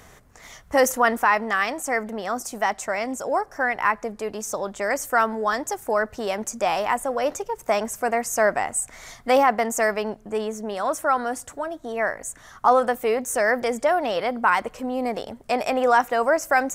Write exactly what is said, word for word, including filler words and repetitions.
Post one five nine served meals to veterans or current active duty soldiers from one to four p m today as a way to give thanks for their service. They have been serving these meals for almost twenty years. All of the food served is donated by the community, and any leftovers from